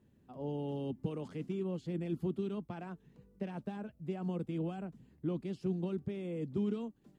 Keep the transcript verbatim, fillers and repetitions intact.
o por objetivos en el futuro para tratar de amortiguar lo que es un golpe duro